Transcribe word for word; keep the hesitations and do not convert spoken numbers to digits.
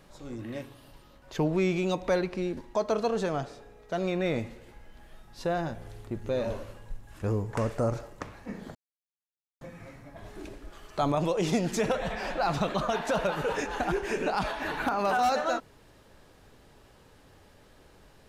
So ini Jowi iki ngepel iki kotor terus ya Mas? Kan ngene. Set dipel. Yo kotor. Tambah mbok injek, tambah kotor. Tambah kotor.